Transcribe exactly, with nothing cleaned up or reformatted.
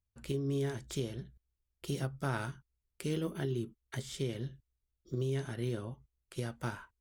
ki mia acel ki apar kelo alip acel mia aryo ki apar.